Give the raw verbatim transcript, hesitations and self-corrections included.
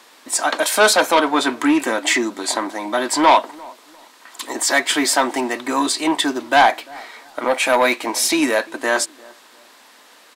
It's, at first I thought it was a breather tube or something, but it's not. It's actually something that goes into the back. I'm not sure why you can see that, but there's